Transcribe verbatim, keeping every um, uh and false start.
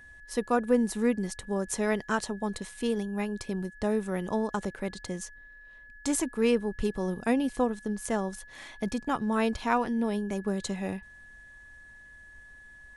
Sir Godwin's rudeness towards her and utter want of feeling ranked him with Dover and all other creditors. Disagreeable people who only thought of themselves and did not mind how annoying they were to her.